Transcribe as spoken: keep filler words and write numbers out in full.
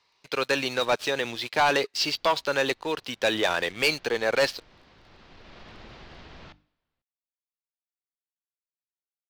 Il centro dell'innovazione musicale si sposta nelle corti italiane, mentre nel resto